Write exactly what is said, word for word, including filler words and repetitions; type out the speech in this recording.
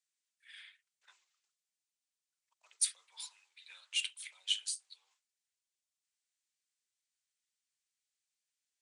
alle zwei Wochen wieder ein Stück Fleisch essen, so.